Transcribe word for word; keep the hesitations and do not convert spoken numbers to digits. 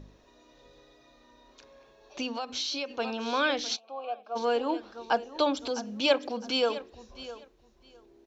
Ты вообще понимаешь, что я говорю о том, что Сбер купил?